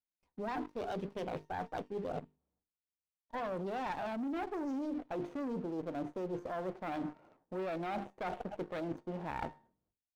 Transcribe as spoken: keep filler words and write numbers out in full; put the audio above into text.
want to educate ourselves like we do. Oh, yeah. I mean, I believe, I truly believe, and I say this all the time, we are not stuck with the brains we have.